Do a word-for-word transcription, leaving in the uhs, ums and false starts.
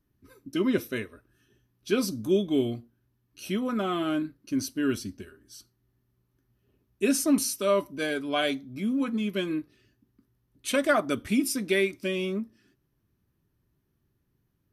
do me a favor. Just Google QAnon conspiracy theories. It's some stuff that, like, you wouldn't even... Check out the Pizzagate thing.